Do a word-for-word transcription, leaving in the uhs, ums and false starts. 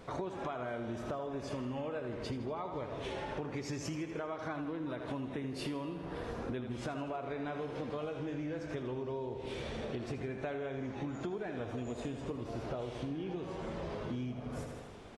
Para el estado de Sonora, de Chihuahua, porque se sigue trabajando en la contención del gusano barrenador con todas las medidas que logró el secretario de Agricultura en las negociaciones con los Estados Unidos. Y